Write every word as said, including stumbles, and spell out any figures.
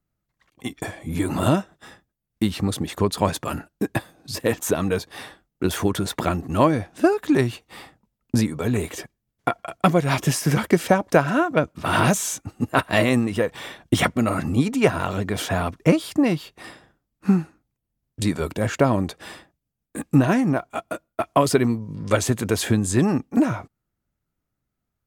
Jünger? Ich muss mich kurz räuspern. Seltsam, das, das Foto ist brandneu. Wirklich? Sie überlegt. Aber da hattest du doch gefärbte Haare. Was? Nein, ich, ich habe mir noch nie die Haare gefärbt. Echt nicht? Hm. Sie wirkt erstaunt. Nein, außerdem, was hätte das für einen Sinn? Na,